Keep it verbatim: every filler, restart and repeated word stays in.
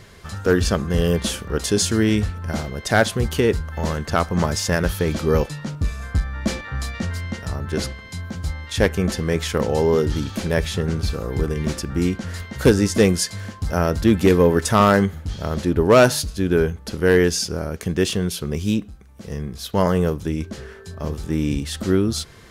thirty something inch rotisserie um, attachment kit on top of my Santa Fe grill. I'm just checking to make sure all of the connections are where they need to be, because these things uh, do give over time uh, due to rust, due to, to various uh, conditions from the heat and swelling of the of the screws.